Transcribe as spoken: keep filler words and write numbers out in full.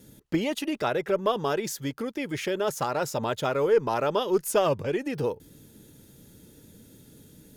PhD. કાર્યક્રમમાં મારી સ્વીકૃતિ વિશેના સારા સમાચારોએ મારામાં ઉત્સાહ ભરી દીધો.